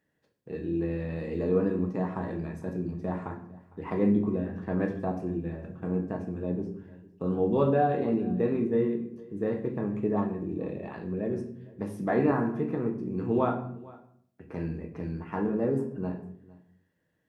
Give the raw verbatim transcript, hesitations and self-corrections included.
ال- الالوان المتاحه، المقاسات المتاحه، الحاجات دي كلها، الخامات بتاعت ال- الخامات بتاعت الملابس. فالموضوع ده يعني اداني زي زي فكره من كده عن ال- عن الملابس. بس بعيدا عن فكره ان هو كان كان محل ملابس، انا